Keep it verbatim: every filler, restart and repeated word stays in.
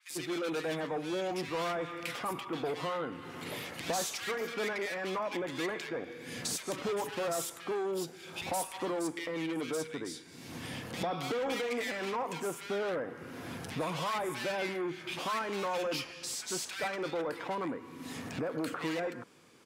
New Zealander to have a warm, dry, comfortable home. By strengthening and not neglecting support for our schools, hospitals and universities. By building and not deferring the high-value, high-knowledge, sustainable economy that will create